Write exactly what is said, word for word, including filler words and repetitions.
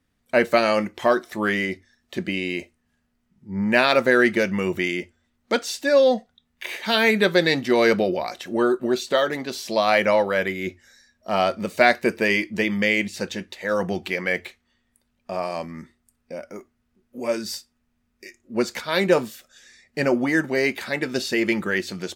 I found Part three to be not a very good movie, but still kind of an enjoyable watch. We're we're starting to slide already. Uh, the fact that they, they made such a terrible gimmick um, uh, was was kind of, in a weird way, kind of the saving grace of this